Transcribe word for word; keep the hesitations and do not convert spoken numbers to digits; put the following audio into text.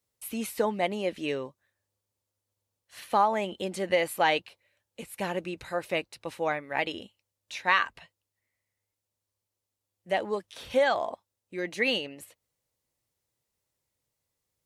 see so many of you falling into this, like, it's got to be perfect before I'm ready trap that will kill your dreams